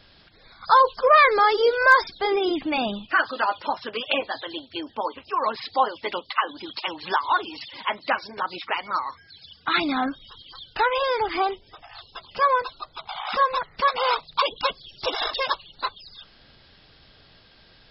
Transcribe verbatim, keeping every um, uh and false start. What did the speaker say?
Oh, Grandma, you must believe me. How could I possibly ever believe you, boy? You're a spoiled little toad who tells lies and doesn't love his grandma. I know. Come here, little hen. Come on. Come on. Come here. Tick, tick, tick, tick.